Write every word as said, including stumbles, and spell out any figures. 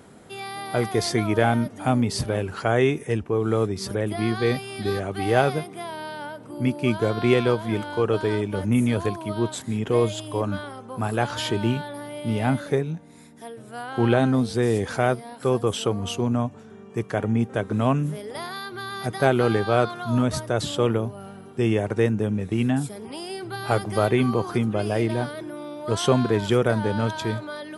al que seguirán Am Israel Jai, el pueblo de Israel vive, de Aviad, Miki Gabrielov y el coro de los niños del Kibbutz Miroz con Malach Sheli, mi ángel, Kulanu Ze Echad, todos somos uno, de Karmit Agnon, Atalo Levad, no estás solo, de Yarden de Medina, Akbarim Bohim Balaila, los hombres lloran de noche,